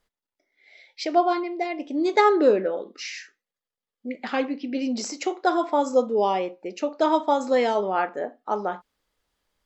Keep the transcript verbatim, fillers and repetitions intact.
İşte babaannem derdi ki neden böyle olmuş? Halbuki birincisi çok daha fazla dua etti, çok daha fazla yalvardı Allah.